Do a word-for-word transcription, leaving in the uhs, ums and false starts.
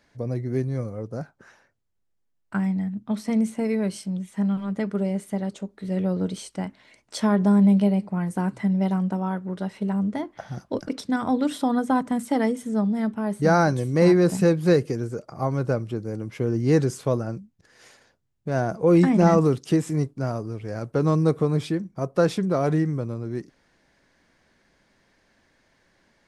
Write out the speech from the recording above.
Bana güveniyor orada. Aynen. O seni seviyor şimdi. Sen ona de buraya sera çok güzel olur işte. Çardağa ne gerek var zaten veranda var burada filan de. O ikna olur sonra zaten serayı siz onunla yaparsınız iki Yani meyve saatte. sebze ekeriz Ahmet amca derim. Şöyle yeriz falan. Ya o ikna Aynen. olur. Kesin ikna olur ya. Ben onunla konuşayım. Hatta şimdi arayayım ben onu bir.